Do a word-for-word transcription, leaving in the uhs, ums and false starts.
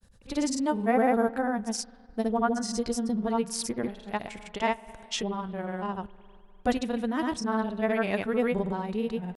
It is no rare occurrence that one citizen white spirit after death should wander about, but even that is not a very agreeable idea.